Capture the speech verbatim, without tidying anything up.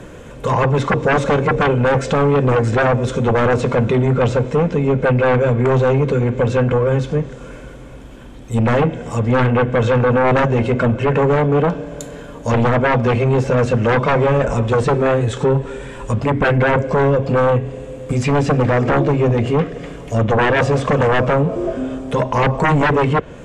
तो आप इसको पॉज करके फिर नेक्स्ट टाइम या नेक्स्ट डे आप इसको दोबारा से कंटिन्यू कर सकते हैं। तो ये पेन ड्राइव अभी हो जाएगी, तो एट परसेंट होगा इसमें, ये नाइन, अब ये हंड्रेड परसेंट होने वाला है। देखिए कंप्लीट हो गया मेरा, और यहाँ पे आप देखेंगे इस तरह से लॉक आ गया है। अब जैसे मैं इसको अपनी पेन ड्राइव को अपने पीसी में से निकालता हूँ, तो ये देखिए, और दोबारा से इसको लगाता हूँ, तो आपको ये देखिए